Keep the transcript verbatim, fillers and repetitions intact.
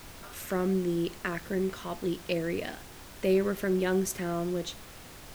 from the Akron-Copley area. They were from Youngstown, which